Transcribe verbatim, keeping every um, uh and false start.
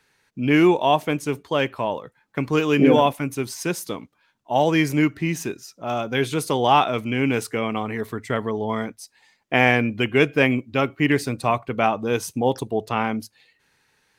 new offensive play caller, completely new yeah. offensive system, all these new pieces. Uh, there's just a lot of newness going on here for Trevor Lawrence. And the good thing, Doug Peterson talked about this multiple times.